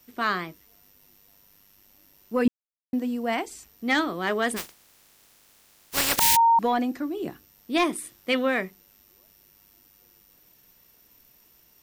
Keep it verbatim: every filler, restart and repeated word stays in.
Five. Were you in the U S? No, I wasn't. Were you born in Korea? Yes, they were.